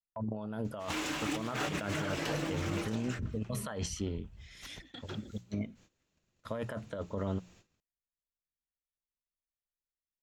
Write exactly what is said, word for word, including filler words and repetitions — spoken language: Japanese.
もうなんか大人って感じになっちゃって全然ごさいし、本当に可愛かった頃の